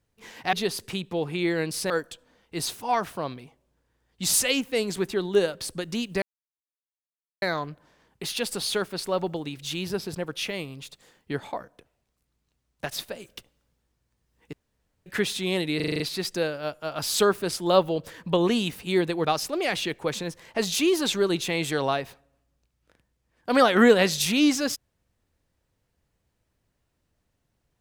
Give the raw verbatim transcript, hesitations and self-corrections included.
at just people here and say, is far from me. You say things with your lips, but deep down, it's just a surface level belief. Jesus has never changed your heart. That's fake. Christianity, it's just a, a, a surface level belief here that we're about. So let me ask you a question. Has Jesus really changed your life? I mean, like, really, has Jesus